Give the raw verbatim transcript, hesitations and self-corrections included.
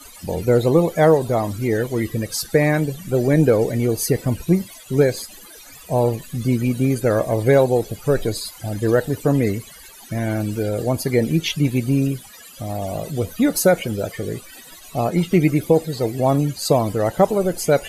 There's a little arrow down here where you can expand the window and you'll see a complete list of D V Ds that are available to purchase uh, directly from me. And uh, once again, each D V D, uh, with few exceptions actually, uh, each D V D focuses on one song. There are a couple of exceptions